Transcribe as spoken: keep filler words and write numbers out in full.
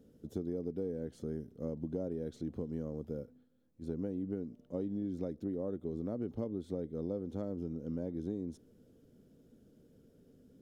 until the other day, actually. Uh, Bugatti actually put me on with that. He said, man, you've been, all you need is like three articles. And I've been published like eleven times in, in magazines.